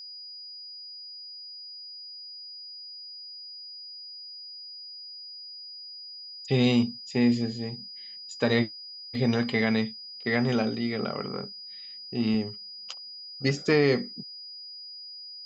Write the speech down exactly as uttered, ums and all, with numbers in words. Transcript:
Sí, sí, sí, sí. Estaría genial que gane, que gane la liga, la verdad. Y viste,